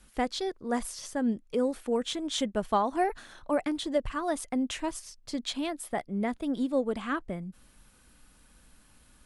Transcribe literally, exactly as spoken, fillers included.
fetch it, lest some ill fortune should befall her, or enter the palace and trust to chance that nothing evil would happen.